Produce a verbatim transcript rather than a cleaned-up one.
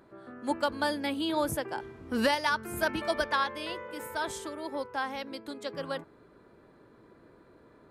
मुकम्मल नहीं हो सका। वेल आप सभी को बता दें, किस्सा शुरू होता है मिथुन चक्रवर्ती